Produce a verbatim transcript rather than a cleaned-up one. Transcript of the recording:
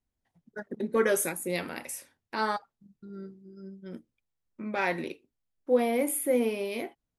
Porosa se llama eso. Ah, mm, vale. Puede ser.